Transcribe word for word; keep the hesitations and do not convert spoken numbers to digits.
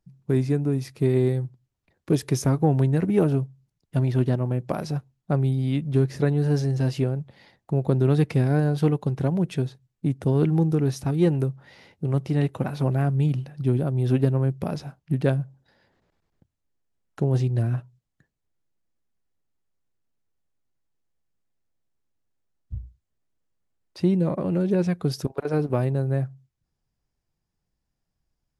Fue diciendo es que, pues que estaba como muy nervioso. Y a mí eso ya no me pasa. A mí yo extraño esa sensación, como cuando uno se queda solo contra muchos y todo el mundo lo está viendo. Uno tiene el corazón a mil. Yo, a mí eso ya no me pasa. Yo ya como si nada. Sí, no, uno ya se acostumbra a esas vainas, ¿no?